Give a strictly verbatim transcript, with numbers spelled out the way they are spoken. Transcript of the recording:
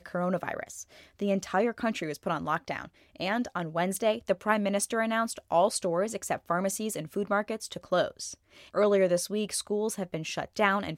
coronavirus. The entire country was put on lockdown, and on Wednesday, the Prime Minister announced all stores except pharmacies and food markets to close. Earlier this week, schools have been shut down and